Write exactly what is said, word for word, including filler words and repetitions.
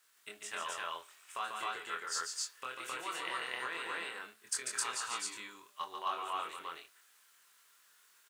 Intel five gigahertz, but if you want to add RAM, it's going to cost you a lot of money.